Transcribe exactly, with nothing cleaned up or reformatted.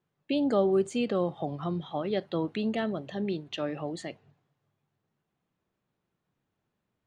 邊個會知道紅磡海逸道邊間雲吞麵最好食